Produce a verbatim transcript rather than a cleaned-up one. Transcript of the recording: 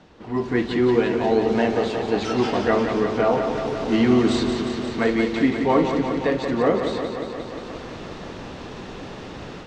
Group two and all the members of this group are going to rappel. You use maybe three points to attach the ropes.